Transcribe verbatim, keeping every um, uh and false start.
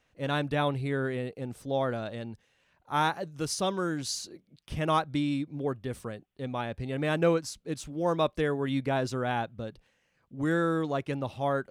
and I'm down here in, in Florida, and I, the summers cannot be more different, in my opinion. I mean, I know it's it's warm up there where you guys are at, but we're like in the heart